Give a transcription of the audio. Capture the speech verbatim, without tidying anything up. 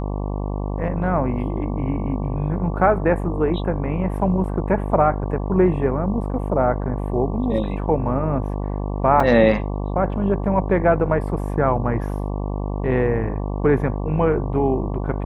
É, não, e, e, e no caso dessas aí também são músicas até fracas, até pro Legião é música fraca, né? Fogo, música é. de romance, Fátima. É. Fátima já tem uma pegada mais social, mas, é, por exemplo, uma do, do Capitão